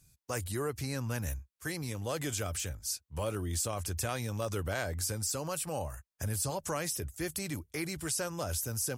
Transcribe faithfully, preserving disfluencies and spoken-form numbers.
Like European linen, premium luggage options, buttery soft Italian leather bags, and so much more. And it's all priced at fifty to eighty percent less than similar